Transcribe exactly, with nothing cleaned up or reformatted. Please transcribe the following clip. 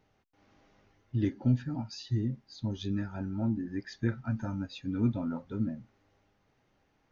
Les conférenciers sont généralement des experts internationaux dans leur domaine.